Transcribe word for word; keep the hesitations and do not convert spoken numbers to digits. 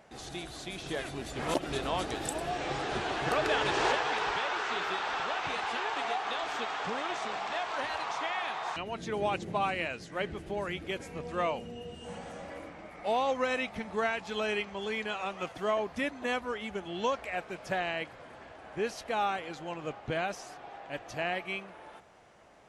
Steve Cishek was demoted in August. Throw down to second bases and plenty of time to get Nelson Cruz, who never had a chance. I want you to watch Baez right before he gets the throw. Already congratulating Molina on the throw. Didn't ever even look at the tag. This guy is one of the best at tagging